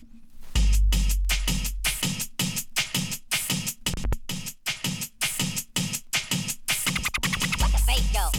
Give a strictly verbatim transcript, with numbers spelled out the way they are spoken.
Fake go.